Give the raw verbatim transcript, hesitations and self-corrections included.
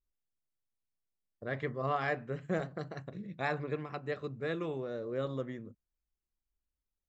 راكب اه قاعد قاعد من غير ما حد ياخد باله و- ويلا بينا.